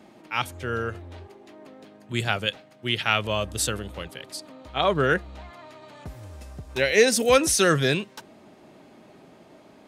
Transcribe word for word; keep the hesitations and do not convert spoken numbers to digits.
after we have it, we have uh, the servant coin fix. However, there is one servant